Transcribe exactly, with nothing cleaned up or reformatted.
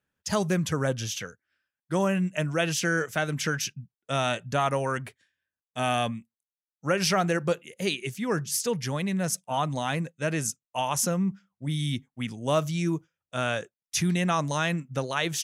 tell them to register. Go in and register fathom church dot org. Um, register on there. But hey, if you are still joining us online, that is awesome. We we love you. Uh, tune in online. The live